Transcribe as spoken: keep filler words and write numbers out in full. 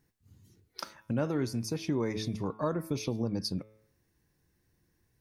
Another is in situations where artificial limits and